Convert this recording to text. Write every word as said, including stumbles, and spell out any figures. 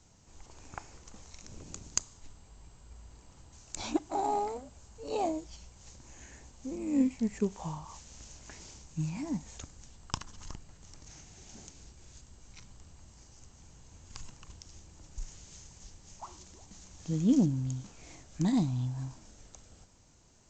Oh, yes. Yes, it's your paw. Yes. Leaving me, mine.